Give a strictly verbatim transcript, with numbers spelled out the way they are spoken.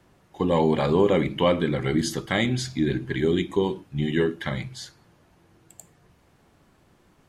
Colaborador habitual de la revista Times y del periódico New York Times.